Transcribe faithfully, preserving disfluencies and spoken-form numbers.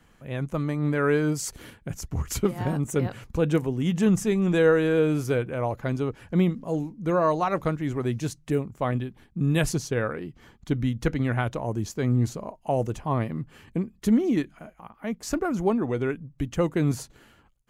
antheming there is at sports yeah, events and yep. Pledge of Allegiancing there is at, at all kinds of, I mean, a, there are a lot of countries where they just don't find it necessary to be tipping your hat to all these things all the time. And to me, I, I sometimes wonder whether it betokens